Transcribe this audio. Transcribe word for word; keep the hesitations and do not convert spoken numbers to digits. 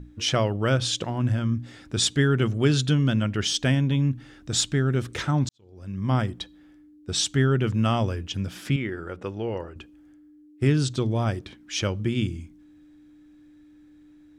shall rest on him, the spirit of wisdom and understanding, the spirit of counsel and might, the spirit of knowledge and the fear of the Lord. His delight shall be